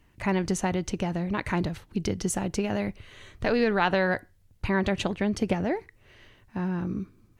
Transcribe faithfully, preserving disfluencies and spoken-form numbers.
kind of decided together, not kind of, we did decide together that we would rather parent our children together. Um,